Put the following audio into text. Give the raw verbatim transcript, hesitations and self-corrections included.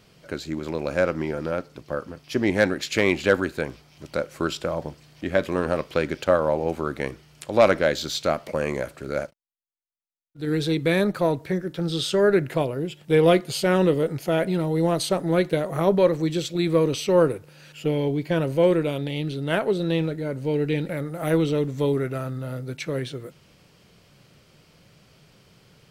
because he was a little ahead of me on that department. Jimi Hendrix changed everything with that first album. You had to learn how to play guitar all over again. A lot of guys just stopped playing after that. There is a band called Pinkerton's Assorted Colors. They like the sound of it. In fact, you know, we want something like that. How about if we just leave out assorted? So we kind of voted on names, and that was the name that got voted in, and I was outvoted on uh, the choice of it.